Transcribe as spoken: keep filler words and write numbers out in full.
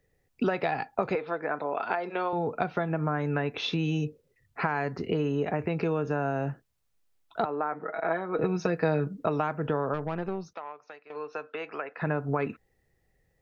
Like, uh, okay, for example, I know a friend of mine, like she had a, I think it was a a lab, uh, it was like a, a Labrador or one of those dogs. Like it was a big, like kind of white.